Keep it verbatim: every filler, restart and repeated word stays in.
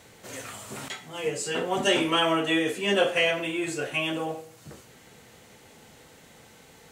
Like I said, one thing you might want to do, if you end up having to use the handle,